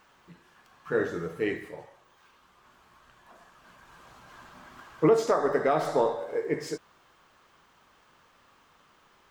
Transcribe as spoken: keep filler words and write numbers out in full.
prayers of the faithful. Well, let's start with the gospel. It's